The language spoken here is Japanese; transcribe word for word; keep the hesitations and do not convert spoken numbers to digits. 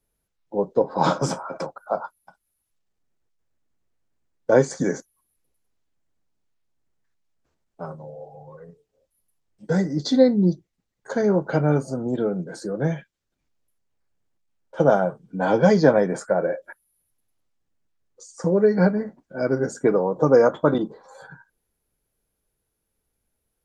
ゴッドファーザーとか、大好きです。あの、第一年に一回は必ず見るんですよね。ただ、長いじゃないですか、あれ。それがね、あれですけど、ただやっぱり、